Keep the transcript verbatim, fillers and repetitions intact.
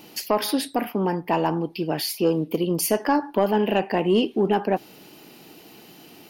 Esforços per fomentar la motivació intrínseca poden requerir una preparació.